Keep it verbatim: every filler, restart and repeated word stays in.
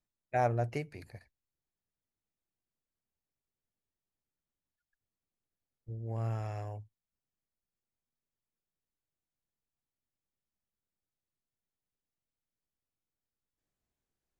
Claro, la típica. Wow.